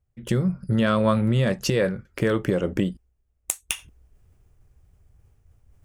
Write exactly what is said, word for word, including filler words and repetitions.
Cu nyang wang mia acel kelo pyera abic.